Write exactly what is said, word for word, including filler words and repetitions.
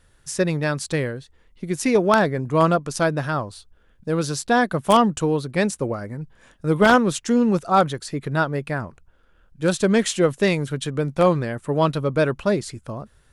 Sitting downstairs, he could see a wagon drawn up beside the house. There was a stack of farm tools against the wagon, and the ground was strewn with objects he could not make out. Just a mixture of things which had been thrown there for want of a better place, he thought.